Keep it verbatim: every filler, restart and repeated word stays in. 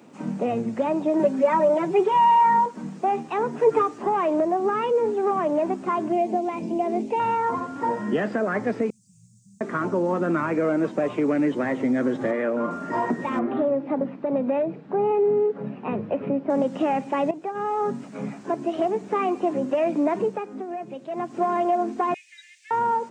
There's grandeur in the growling of the gale. There's eloquent outpouring when the lion is roaring and the tiger is the lashing of his tail. Yes, I like to see the conquer or the Niger, and especially when he's lashing of his tail. Thou kings have a splendid grin, and issues only terrify the dogs. But to hit a scientific, there's nothing that's terrific in a flowing of a fight.